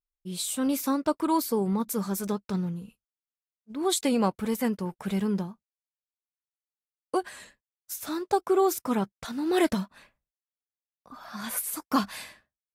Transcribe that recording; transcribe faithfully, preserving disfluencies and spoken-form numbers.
一緒にサンタクロースを待つはずだったのに、どうして今プレゼントをくれるんだ？え、サンタクロースから頼まれた？あ、そっか。